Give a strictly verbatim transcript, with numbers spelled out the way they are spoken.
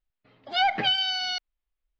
Yippee!